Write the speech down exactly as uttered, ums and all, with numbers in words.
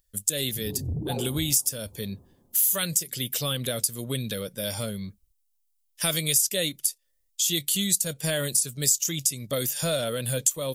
of David and Louise Turpin frantically climbed out of a window at their home. Having escaped, she accused her parents of mistreating both her and her twelve